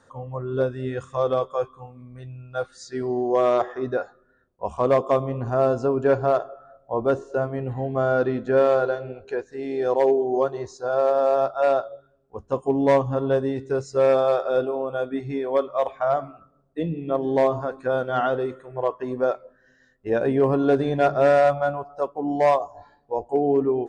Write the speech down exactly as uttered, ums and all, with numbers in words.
الذي خلقكم من نفس واحدة وخلق منها زوجها وبث منهما رجالا كثيرا ونساء واتقوا الله الذي تساءلون به والأرحام إن الله كان عليكم رقيبا يا أيها الذين آمنوا اتقوا الله وقولوا